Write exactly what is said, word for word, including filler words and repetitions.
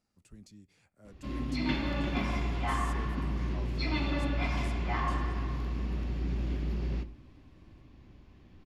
of twenty twenty.